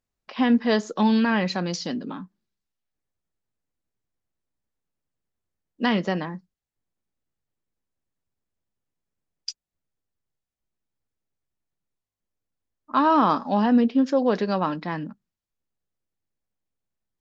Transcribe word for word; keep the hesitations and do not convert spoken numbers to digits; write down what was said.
Campus Online 上面选的吗？那你在哪儿？啊，我还没听说过这个网站呢。